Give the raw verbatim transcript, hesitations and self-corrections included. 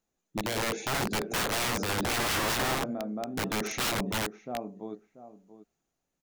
Il est le fils de Thérèse Lenoir et de Charles Baudelaire.